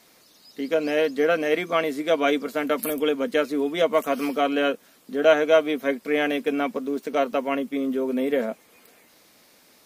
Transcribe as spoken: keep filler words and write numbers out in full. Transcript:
ठीक है। नह ਜਿਹੜਾ ਨਹਿਰੀ ਪਾਣੀ ਸੀਗਾ बाईस परसेंट ਆਪਣੇ ਕੋਲੇ ਬਚਿਆ ਸੀ ਉਹ ਵੀ ਆਪਾਂ ਖਤਮ ਕਰ ਲਿਆ। ਜਿਹੜਾ ਹੈਗਾ ਵੀ ਫੈਕਟਰੀਆਂ ਨੇ ਕਿੰਨਾ ਪ੍ਰਦੂਸ਼ਿਤ ਕਰਤਾ, ਪਾਣੀ ਪੀਣ ਯੋਗ ਨਹੀਂ ਰਿਹਾ।